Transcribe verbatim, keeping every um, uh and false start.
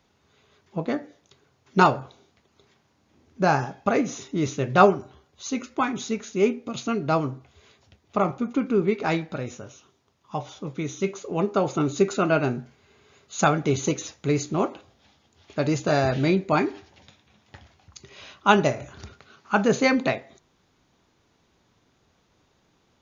Okay. Now the price is down six point six eight percent down from fifty-two week high prices of rupees one thousand six hundred seventy-six. Please note, that is the main point. And at the same time,